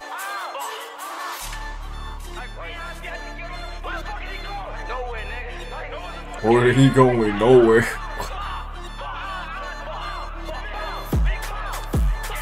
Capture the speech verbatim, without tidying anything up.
Where he going? Nowhere.